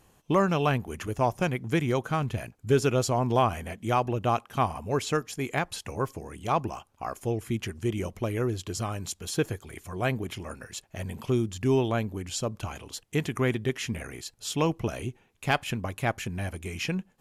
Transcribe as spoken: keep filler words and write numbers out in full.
Learn a language with authentic video content. Visit us online at yabla dot com or search the App Store for Yabla. Our full-featured video player is designed specifically for language learners and includes dual language subtitles, integrated dictionaries, slow play, caption-by-caption navigation,